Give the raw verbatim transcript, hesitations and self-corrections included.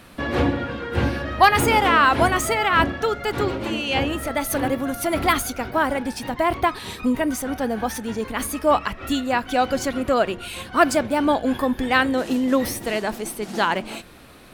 Buonasera, buonasera a tutte e tutti. Inizia adesso la rivoluzione classica qua a Radio Città Aperta. Un grande saluto dal vostro D J classico Attilia Chioco Cernitori. Oggi abbiamo un compleanno illustre da festeggiare.